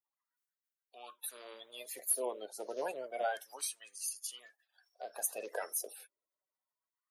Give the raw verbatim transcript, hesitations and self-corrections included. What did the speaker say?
От неинфекционных заболеваний умирают восемь из десяти костариканцев.